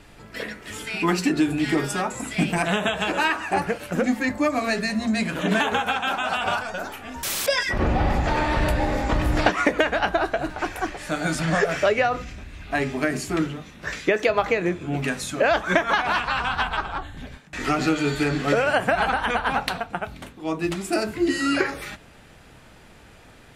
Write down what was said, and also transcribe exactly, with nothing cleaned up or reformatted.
Ouais, je t'ai devenu comme ça. Tu nous fais quoi, maman Denis maigre? Sérieusement. Regarde. Avec Bryce Soul, genre. Regarde ce qu'il a marqué avec. Mon gars, sûr. Raja, je t'aime. Rendez-nous sa fille.